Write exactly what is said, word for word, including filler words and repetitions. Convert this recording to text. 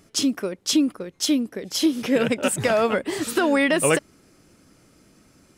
Cinco, cinco, cinco, cinco. Like, just go over. It's the weirdest. Like